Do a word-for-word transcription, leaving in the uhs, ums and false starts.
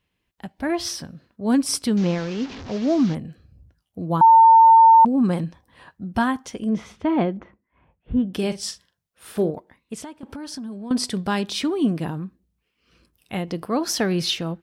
A person wants to marry a woman, one woman, but instead he gets four. It's like a person who wants to buy chewing gum at the grocery shop,